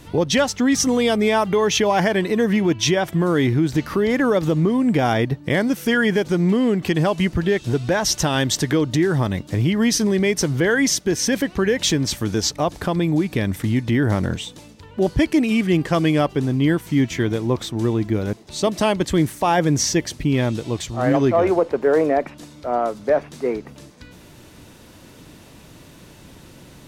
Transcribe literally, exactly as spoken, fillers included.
Well, just recently on the Outdoor Show, I had an interview with Jeff Murray, who's the creator of the Moon Guide and the theory that the moon can help you predict the best times to go deer hunting. And he recently made some very specific predictions for this upcoming weekend for you deer hunters. Well, pick an evening coming up in the near future that looks really good. Sometime between five and six p.m. that looks All right, really good. I'll tell good. you what the very next uh, best date